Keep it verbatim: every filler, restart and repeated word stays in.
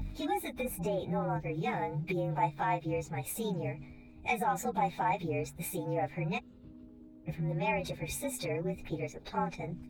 He was at this date no longer young, being by five years my senior, as also by five years the senior of her next from the marriage of her sister with Peters of Taunton,